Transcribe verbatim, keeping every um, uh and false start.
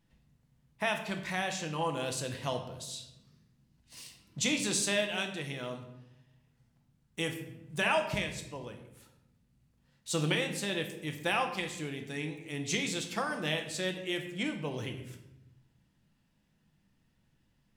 have compassion on us and help us. Jesus said unto him, if thou canst believe. So the man said, if, if thou canst do anything, and Jesus turned that and said, if you believe.